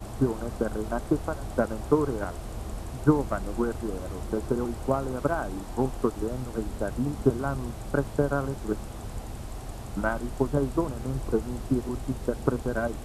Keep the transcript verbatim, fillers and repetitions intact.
per rinascimentamento reale. Giovane guerriero, per il quale avrai il volto di Henry David che l'anno presterà le tue. Ma riposai done mentre mi interpreterai